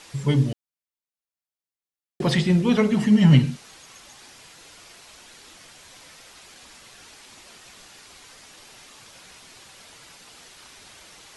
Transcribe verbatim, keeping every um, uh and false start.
foi boa. Tô assistindo duas horas de um filme ruim.